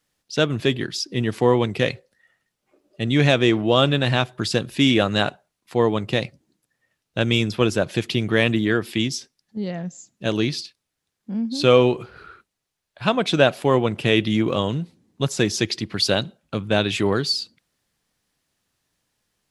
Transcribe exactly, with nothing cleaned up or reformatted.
seven figures in your four oh one k, and you have a one and a half percent fee on that four oh one k. That means, what is that? fifteen grand a year of fees? Yes. At least. Mm-hmm. So how much of that four oh one k do you own? Let's say sixty percent of that is yours.